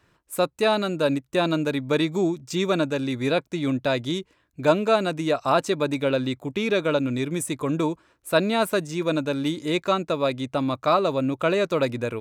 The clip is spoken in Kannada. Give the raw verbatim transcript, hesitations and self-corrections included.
ಸತ್ಯಾನಂದ ನಿತ್ಯಾನಂದರಿಬ್ಬರಿಗೂ ಜೀವನದಲ್ಲಿ ವಿರಕ್ತಿಯುಂಟಾಗಿ ಗಂಗಾನದಿಯ ಆಚೆ ಬದಿಗಳಲ್ಲಿ ಕುಟೀರಗಳನ್ನು ನಿರ್ಮಿಸಿಕೊಂಡು ಸನ್ಯಾಸಜೀವನದಲ್ಲಿ ಏಕಾಂತವಾಗಿ ತಮ್ಮ ಕಾಲವನ್ನು ಕಳೆಯತೊಡಗಿದರು